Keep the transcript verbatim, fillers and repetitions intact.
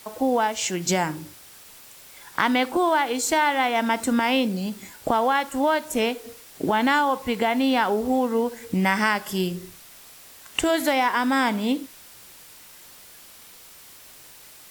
kuwa shujaa. Amekuwa ishara ya matumaini kwa watu wote wanaopigania uhuru na haki. Tuzo ya amani